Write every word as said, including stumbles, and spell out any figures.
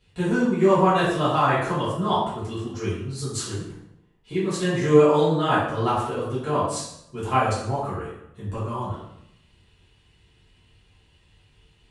To whom Yoharneth-Lahai cometh not with little dreams and sleep, he must endure all night the laughter of the gods, with highest mockery in Pagana.